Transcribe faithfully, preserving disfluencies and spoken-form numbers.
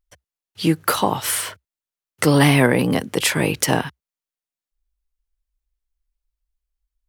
you cough, glaring at the traitor.